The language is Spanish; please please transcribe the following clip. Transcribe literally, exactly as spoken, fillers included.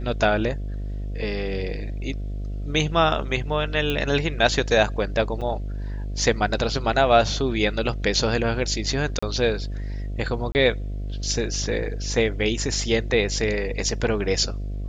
notable. Eh, y misma, mismo en el, en el gimnasio te das cuenta como semana tras semana vas subiendo los pesos de los ejercicios, entonces es como que se, se, se ve y se siente ese, ese progreso.